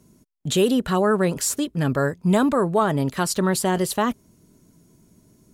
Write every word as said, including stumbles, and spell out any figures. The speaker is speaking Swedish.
J D Power ranks Sleep Number number one in customer satisfaction.